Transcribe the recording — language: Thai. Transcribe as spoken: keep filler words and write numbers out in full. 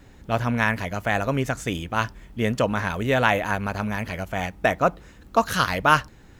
เราทำงานขายกาแฟเราก็มีศักดิ์ศรีป่ะเรียนจบมหาวิทยาลัยอ่ะมาทำงานขายกาแฟแต่ก็ก็ขายป่ะ